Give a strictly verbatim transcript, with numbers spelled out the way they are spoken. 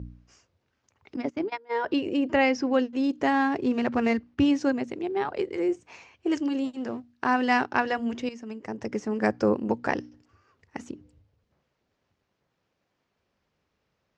Y me hace miau, miau, y, y trae su bolita y me la pone en el piso y me hace miau, miau. Él es, él es muy lindo. Habla, habla mucho y eso me encanta que sea un gato vocal. Así.